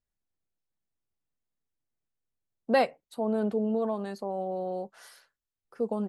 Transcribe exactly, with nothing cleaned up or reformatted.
네, 저는 동물원에서 그건